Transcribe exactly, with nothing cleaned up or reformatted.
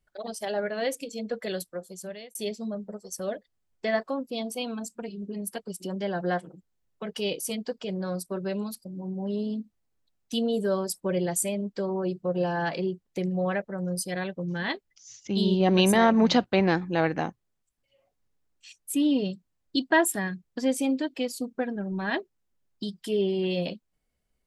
¿no? O sea, la verdad es que siento que los profesores, si es un buen profesor, te da confianza y más, por ejemplo, en esta cuestión del hablarlo, porque siento que nos volvemos como muy tímidos por el acento y por la, el temor a pronunciar algo mal. Sí, Y a mí me da pasa, mucha pena, la verdad. sí, y pasa. O sea, siento que es súper normal y que